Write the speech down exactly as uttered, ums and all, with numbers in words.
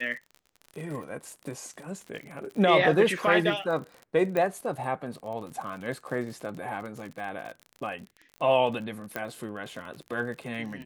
there. Ew, that's disgusting. How did... No, yeah, but there's but crazy out... stuff. They, that stuff happens all the time. There's crazy stuff that happens like that at like all the different fast food restaurants. Burger King, mm-hmm.